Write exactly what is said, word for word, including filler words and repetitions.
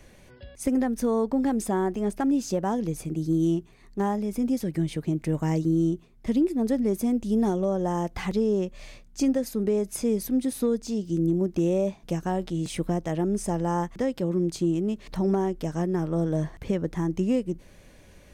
Singdam cho 공감사 딩아 스탐리 셰박 레센디 nga lesendi so gyong shukhen zhuga yin tring ngan zo lesendi na lo la thari jinda sumbe che sumju soji gi nimu de gyagar gi shuga daram sala da gyorum chi ni thongma gyagar na lo la phebatan dige